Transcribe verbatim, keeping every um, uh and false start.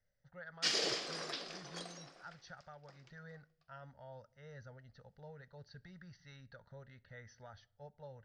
Greater Manchester, with me, have a chat about what you're doing. I'm all ears. I want you to upload it. Go to bbc dot co dot uk slash upload.